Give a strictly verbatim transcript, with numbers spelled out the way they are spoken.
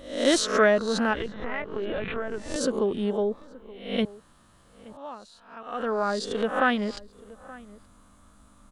This dread was not exactly a dread of physical evil, and lost how otherwise to define it.